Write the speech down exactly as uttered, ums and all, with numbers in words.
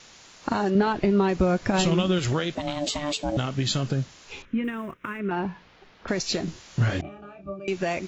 Uh, not in my book. So I'm, in others, rape not be something? You know, I'm a Christian. Right. And I believe that